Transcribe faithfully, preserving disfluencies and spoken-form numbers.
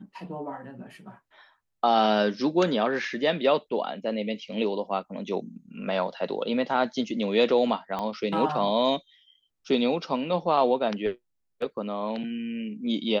太多玩的了，是吧？呃，如果你要是时间比较短，在那边停留的话，可能就没有太多，因为它进去纽约州嘛，然后水牛城，哦、水牛城的话，我感觉可能也也